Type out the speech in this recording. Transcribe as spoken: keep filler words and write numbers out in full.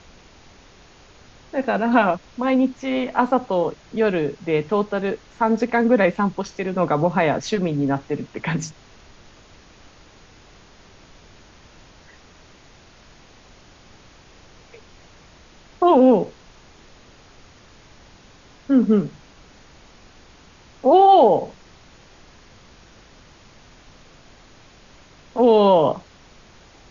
だから、毎日朝と夜でトータルさんじかんぐらい散歩してるのがもはや趣味になってるって感じ。おうおう。うんうん。おお。おお。